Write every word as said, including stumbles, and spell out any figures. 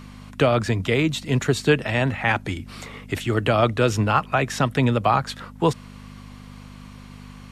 Dog's engaged, interested, and happy. If your dog does not like something in the box, we'll